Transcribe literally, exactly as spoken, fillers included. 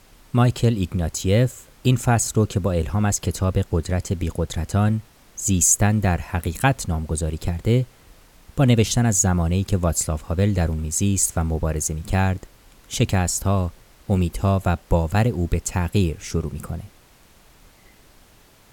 مایکل ایگناتیف این فصل رو که با الهام از کتاب قدرت بی‌قدرتان زیستن در حقیقت نامگذاری کرده، با نوشتن از زمانه‌ای که واتسلاو هاول در اون میزیست و مبارزه میکرد، شکست‌ها، امیدها و باور او به تغییر شروع میکنه.